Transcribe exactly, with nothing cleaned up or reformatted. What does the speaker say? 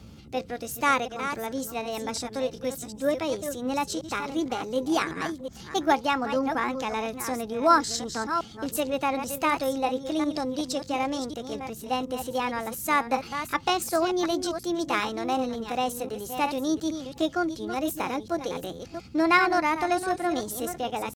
per protestare contro la visita degli ambasciatori di questi due paesi nella città ribelle di Hama. E guardiamo dunque anche alla reazione di Washington. Il segretario di Stato Hillary Clinton dice chiaramente che il presidente siriano al-Assad ha perso ogni legittimità e non è nell'interesse degli Stati Uniti che continua a restare al potere. Non ha onorato le sue promesse, spiega la